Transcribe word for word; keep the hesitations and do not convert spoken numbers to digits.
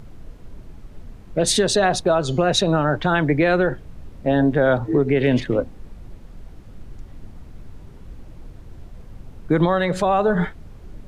Let's just ask God's blessing on our time together, and uh, we'll get into it. Good morning, Father.